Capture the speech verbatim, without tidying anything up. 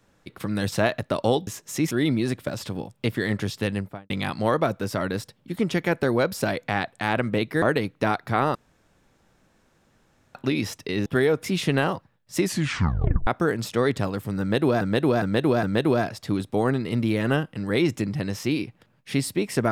from their set at the Old C three Music Festival. If you're interested in finding out more about this artist, you can check out their website at adam baker heartache dot com. At least is Brio Chanel, rapper and storyteller from the Midwest, Midwest, Midwest, Midwest, who was born in Indiana and raised in Tennessee. She speaks about